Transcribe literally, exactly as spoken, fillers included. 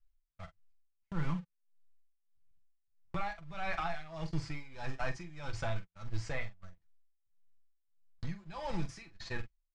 True. But I, but I, I also see, I, I see the other side of it. I'm just saying, like, you, no one would see this shit